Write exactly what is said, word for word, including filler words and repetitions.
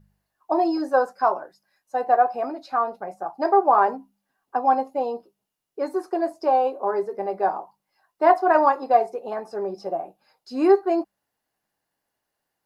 Only use those colors. So I thought, okay, I'm going to challenge myself. Number one, I want to think, is this going to stay or is it going to go? That's what I want you guys to answer me today. Do you think